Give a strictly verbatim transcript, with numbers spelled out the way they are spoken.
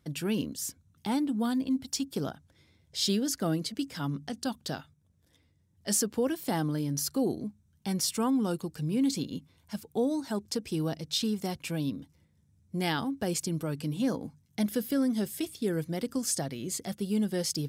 dreams, and one in particular. She was going to become a doctor. A supportive family and school and strong local community have all helped Tapiwa achieve that dream. Now based in Broken Hill and fulfilling her fifth year of medical studies at the University of